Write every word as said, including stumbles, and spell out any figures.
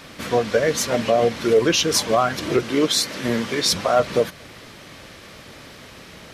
for days about delicious wines produced in this part of